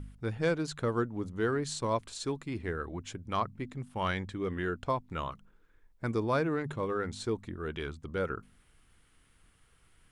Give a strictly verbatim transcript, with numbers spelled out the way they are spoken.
The head is covered with very soft silky hair which should not be confined to a mere top knot, and the lighter in color and silkier it is, the better.